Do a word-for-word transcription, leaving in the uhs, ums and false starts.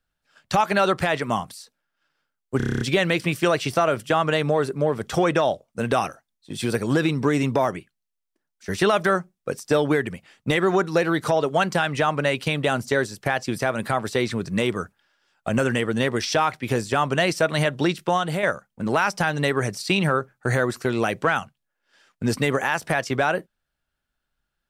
talking to other pageant moms, which again makes me feel like she thought of JonBenét more as more of a toy doll than a daughter. So she was like a living, breathing Barbie. I'm sure she loved her, but still weird to me. Neighborwood later recalled at one time JonBenét came downstairs as Patsy was having a conversation with a neighbor, another neighbor. The neighbor was shocked because JonBenét suddenly had bleached blonde hair. When the last time the neighbor had seen her, her hair was clearly light brown. When this neighbor asked Patsy about it,